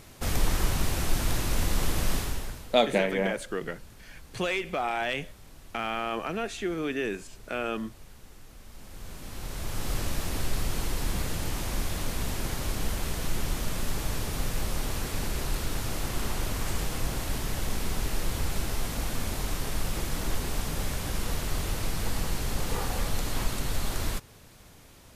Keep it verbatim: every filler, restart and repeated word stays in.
Okay, yeah. Bad Squirrel guy. Played by, um, I'm not sure who it is. Um,